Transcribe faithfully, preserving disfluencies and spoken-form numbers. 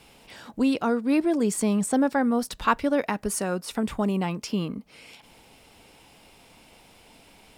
We are re-releasing some of our most popular episodes from twenty nineteen.